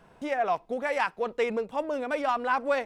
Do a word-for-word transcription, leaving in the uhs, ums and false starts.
เฮียหรอกกูแค่อยากกวนตีนมึงเพราะมึงไม่ยอมรับเว้ย